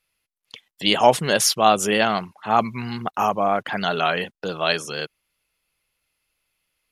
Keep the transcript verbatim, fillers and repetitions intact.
Wir hoffen es zwar sehr, haben aber keinerlei Beweise.